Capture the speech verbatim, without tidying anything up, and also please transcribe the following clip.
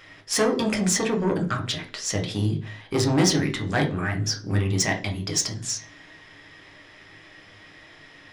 So inconsiderable an object, said he, is misery to light minds when it is at any distance.